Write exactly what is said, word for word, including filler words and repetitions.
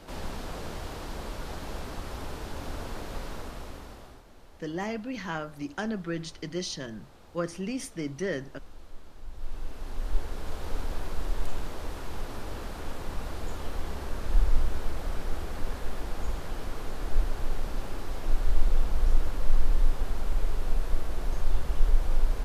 The library have the unabridged edition, or at least they did.